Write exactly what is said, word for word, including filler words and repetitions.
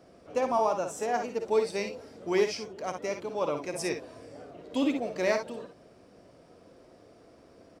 até Mauá da Serra e depois vem o eixo até Camorão. Quer dizer, tudo em concreto,